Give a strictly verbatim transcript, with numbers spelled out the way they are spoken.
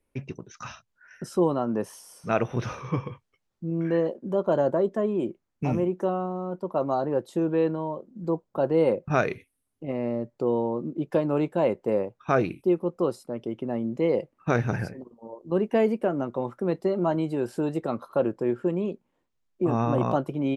いってことですか。そうなんです。なるほど。で、だから大体、アメリカとか、うん、まあ、あるいは中米のどっかで、はい、えっと、一回乗り換えて、はい、っていうことをしなきゃいけないんで、はいはいはい、その乗り換え時間なんかも含めて、まあ、二十数時間かかるというふうに、まあ、一般的に